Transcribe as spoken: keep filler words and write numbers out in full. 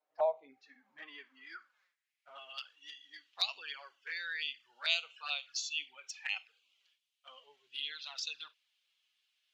talking to many of you, uh, you, you probably are very gratified to see what's happened uh, over the years. And I said there